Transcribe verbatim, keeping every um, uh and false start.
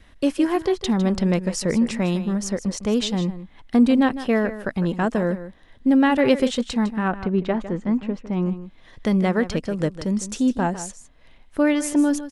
If you have determined to make a certain train from a certain station, and do not care for any other, no matter if it should turn out to be just as interesting, then never take a Lipton's tea bus, for it is the most